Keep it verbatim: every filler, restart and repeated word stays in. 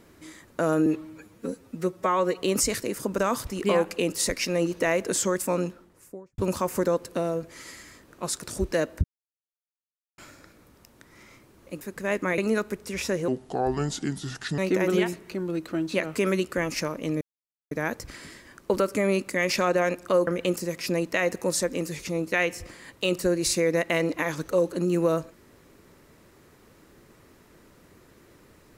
een bepaalde inzicht heeft gebracht, die ja. ook intersectionaliteit een soort van voorsprong gaf voor dat, uh, als ik het goed heb. Ik ben kwijt, maar ik denk niet dat Patricia heel... Collins, intersectionaliteit... Kimberly, Kimberly Crenshaw. Ja, Kimberly Crenshaw, inderdaad. Opdat Kimberly Crenshaw dan ook intersectionaliteit, het concept intersectionaliteit introduceerde en eigenlijk ook een nieuwe